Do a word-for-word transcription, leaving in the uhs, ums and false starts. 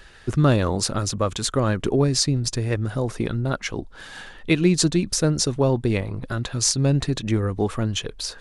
with males, as above described, always seems to him healthy and natural. It leads a deep sense of well-being and has cemented durable friendships.